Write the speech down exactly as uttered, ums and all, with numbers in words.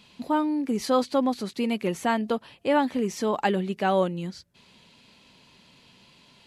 Juan Crisóstomo sostiene que el santo evangelizó a los licaonios.